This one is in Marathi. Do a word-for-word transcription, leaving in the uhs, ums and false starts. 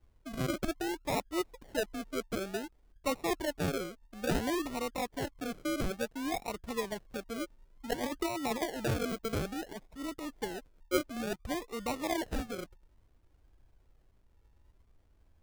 शेतीचे पहिले कशा प्रकारे ग्रामीण भारताच्या कृषी राजकीय अर्थव्यवस्थेतील वाढत्या नव उदारमतवादी अस्थिरतेचे एक मोठे उदाहरण आहेत.